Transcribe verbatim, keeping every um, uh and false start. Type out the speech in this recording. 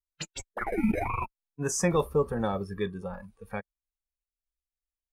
The single filter knob is a good design. The fact